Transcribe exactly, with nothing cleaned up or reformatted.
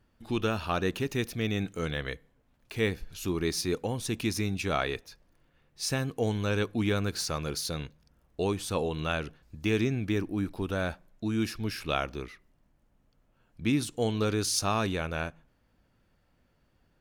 Uykuda hareket etmenin önemi. Kehf suresi on sekizinci ayet. Sen onları uyanık sanırsın. Oysa onlar derin bir uykuda uyuşmuşlardır. Biz onları sağ yana,